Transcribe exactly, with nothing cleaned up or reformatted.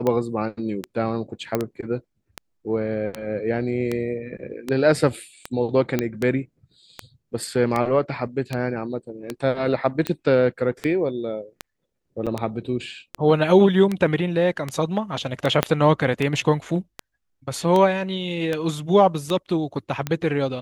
غصب عني وبتاع، وانا ما كنتش حابب كده. ويعني للاسف الموضوع كان اجباري، بس مع الوقت حبيتها يعني عامه. يعني انت اللي حبيت الكاراتيه ولا ولا ما حبيتوش؟ هو انا اول يوم تمرين ليا كان صدمه عشان اكتشفت ان هو كاراتيه مش كونغ فو. بس هو يعني اسبوع بالظبط وكنت حبيت الرياضه.